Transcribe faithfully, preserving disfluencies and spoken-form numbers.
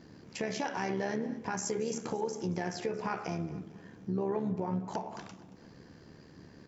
Treasure Island, Pasir Ris Coast Industrial Park and Lorong Buangkok.